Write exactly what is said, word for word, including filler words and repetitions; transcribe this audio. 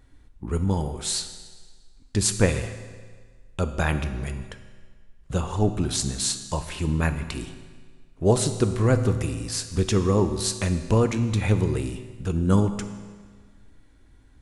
remorse, despair, abandonment, the hopelessness of humanity. Was it the breath of these which arose and burdened heavily the note